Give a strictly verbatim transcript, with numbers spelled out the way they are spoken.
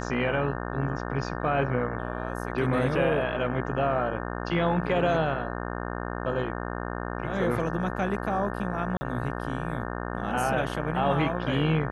Sim, era um dos principais mesmo. Nossa, que Jumanji o... era muito da hora. Tinha um que era... Falei. Que ah, que eu ia falar do Macaulay Culkin lá, mano, o Riquinho. Nossa, ah, eu achava animal, ah, o Riquinho. Véio.